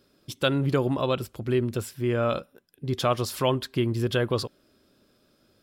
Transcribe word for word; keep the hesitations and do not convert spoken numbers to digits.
Ich dann wiederum aber das Problem, dass wir die Chargers Front gegen diese Jaguars